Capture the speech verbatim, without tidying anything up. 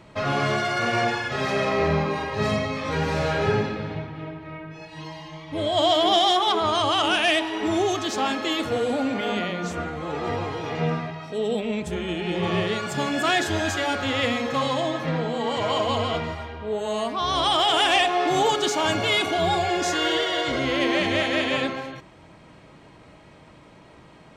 我爱五指山的红棉树，红军曾在树下点篝火。我爱五指山的红石岩。